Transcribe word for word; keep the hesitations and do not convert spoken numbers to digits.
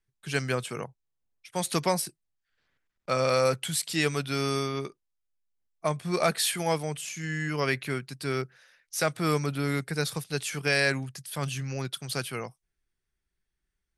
que j'aime bien, tu vois, alors. Je pense top un, c'est euh, tout ce qui est en mode euh, un peu action-aventure, avec euh, peut-être. euh, c'est un peu en mode euh, catastrophe naturelle ou peut-être fin du monde, des trucs comme ça, tu vois, alors.